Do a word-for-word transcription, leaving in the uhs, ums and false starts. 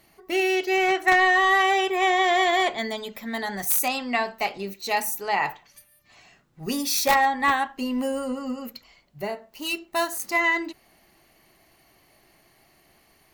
be divided. And then you come in on the same note that you've just left. We shall not be moved. The people stand